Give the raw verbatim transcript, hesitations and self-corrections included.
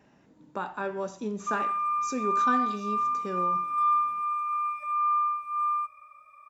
but I was inside so you can't leave till